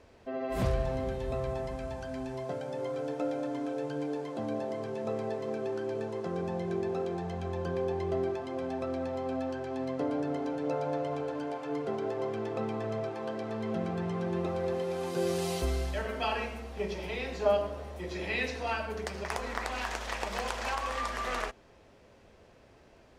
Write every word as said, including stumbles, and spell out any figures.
Everybody, get your hands up, get your hands clapping, because the more you clap, the more power you can earn.